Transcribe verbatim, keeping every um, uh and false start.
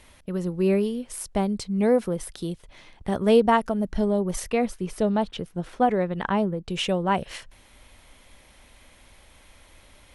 It was a weary, spent, nerveless Keith that lay back on the pillow with scarcely so much as the flutter of an eyelid to show life.